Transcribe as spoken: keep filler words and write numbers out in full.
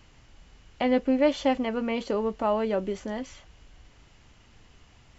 and the previous chef never managed to overpower your business